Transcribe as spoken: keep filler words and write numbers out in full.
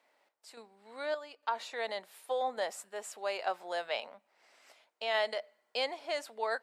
to really usher in in fullness this way of living. And in his work